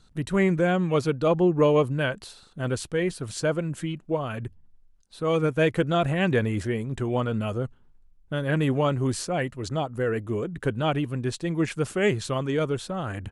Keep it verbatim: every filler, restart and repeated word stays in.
Between them was a double row of nets, and a space of seven feet wide, so that they could not hand anything to one another, and any one whose sight was not very good could not even distinguish the face on the other side.